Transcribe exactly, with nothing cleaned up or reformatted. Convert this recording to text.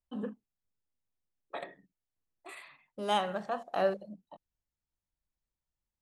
لا بخاف قوي.